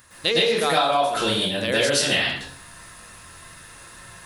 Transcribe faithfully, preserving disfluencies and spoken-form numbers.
They've got off clean, and there's an end.